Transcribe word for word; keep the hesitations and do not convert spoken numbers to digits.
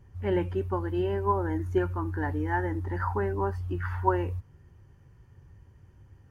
El equipo griego venció con claridad en tres juegos y fue